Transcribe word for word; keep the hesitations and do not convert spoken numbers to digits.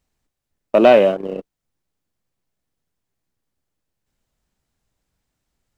فلا يعني.